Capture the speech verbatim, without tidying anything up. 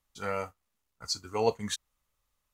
Uh, that's a developing